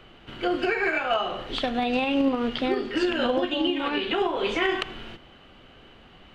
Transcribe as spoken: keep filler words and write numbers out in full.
Good girl. Ça va y aller, mon cœur. Good girl. What do you need on your nose, huh?